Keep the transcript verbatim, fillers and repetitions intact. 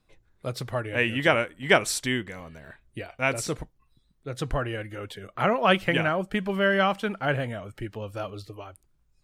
That's a party. I'd hey, go you got a you got a stew going there. Yeah, that's, that's a that's a party I'd go to. I don't like hanging yeah. out with people very often. I'd hang out with people if that was the vibe.